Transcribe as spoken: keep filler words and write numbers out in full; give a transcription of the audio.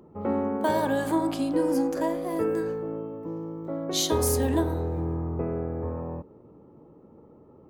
par le vent qui nous entraîne, chancelant.